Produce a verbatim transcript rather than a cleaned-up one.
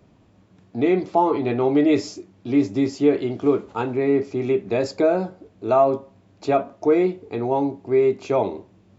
name found in the nominees' list this year include Andre Filipe Desker Lau Chiap Khai and Wong Kwei Cheong